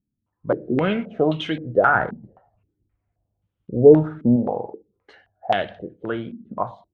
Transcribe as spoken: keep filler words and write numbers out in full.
But when Kildrick died, Wulfoald had to flee to Oslo.